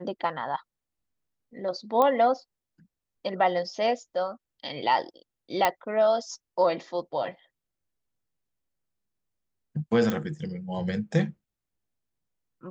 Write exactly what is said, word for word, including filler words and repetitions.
de Canadá. Los bolos, el baloncesto, el la lacrosse o el fútbol. ¿Puedes repetirme nuevamente?